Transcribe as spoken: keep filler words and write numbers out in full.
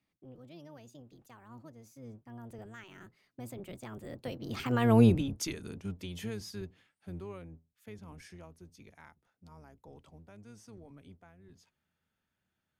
嗯，我觉得你跟微信比较，然后或者是刚刚这个 Line 啊 Messenger 这样子的对比，还蛮容易理解的。就的确是很多人非常需要这几个 App， 然后来沟通，但这是我们一般日常。